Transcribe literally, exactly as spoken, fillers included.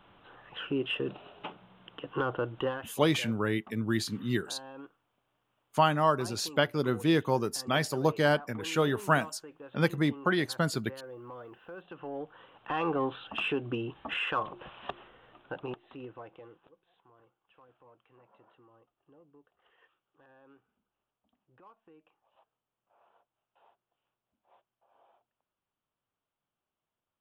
Actually, it should get another dash. Inflation rate in recent years. Um, Fine art is a speculative vehicle that's nice to look at and to show your friends, and that can be pretty expensive to keep in mind. First of all, angles should be sharp. Let me see if I can. Whoops, my tripod connected to my notebook. Um, Gothic.